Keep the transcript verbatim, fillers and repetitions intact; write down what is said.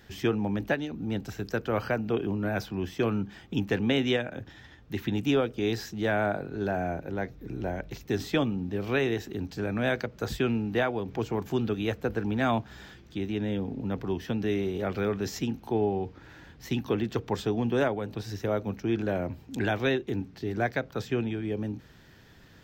Solución momentánea, mientras se está trabajando en una solución intermedia, definitiva, que es ya la, la, la extensión de redes entre la nueva captación de agua en Pozo Profundo, que ya está terminado, que tiene una producción de alrededor de cinco litros por segundo de agua. Entonces se va a construir la, la red entre la captación y obviamente